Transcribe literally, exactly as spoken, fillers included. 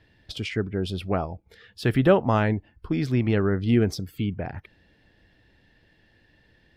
distributors as well. So if you don't mind, please leave me a review and some feedback.